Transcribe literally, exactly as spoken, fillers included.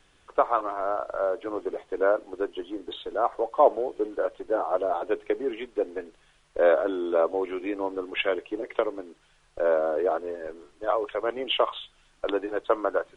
اقتحمها جنود الاحتلال مدججين بالسلاح وقاموا بالاعتداء على عدد كبير جدا من الموجودين ومن المشاركين، أكثر من يعني مئة وثمانين شخص الذين تم الاعتداء